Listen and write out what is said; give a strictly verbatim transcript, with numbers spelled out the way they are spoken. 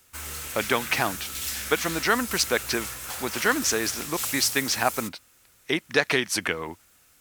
uh, don't count. But from the German perspective, what the Germans say is that, look, these things happened eight decades ago.